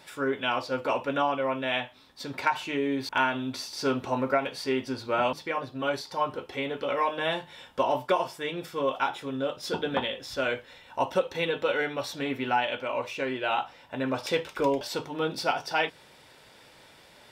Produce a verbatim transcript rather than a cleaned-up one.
fruit now. So I've got a banana on there, some cashews and some pomegranate seeds as well. To be honest, most of the time I put peanut butter on there, but I've got a thing for actual nuts at the minute, so I'll put peanut butter in my smoothie later, but I'll show you that. And then my typical supplements that I take.